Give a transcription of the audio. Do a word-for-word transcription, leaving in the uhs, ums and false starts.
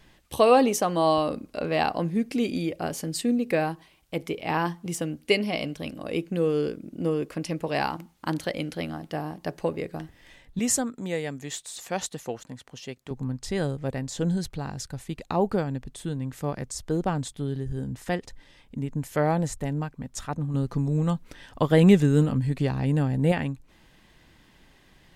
prøver ligesom at, at være omhyggelig i at sandsynliggøre, at det er ligesom den her ændring, og ikke noget, noget kontemporære andre ændringer, der, der påvirker. Ligesom Miriam Wüsts første forskningsprojekt dokumenterede, hvordan sundhedsplejersker fik afgørende betydning for, at spædbarnsdødeligheden faldt i nitten fyrreernes Danmark med tretten hundrede kommuner og ringe viden om hygiejne og ernæring,